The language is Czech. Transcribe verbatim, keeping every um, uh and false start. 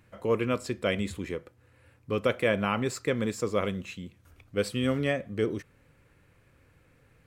a koordinaci tajných služeb. Byl také náměstkem ministra zahraničí. Ve sněmovně byl už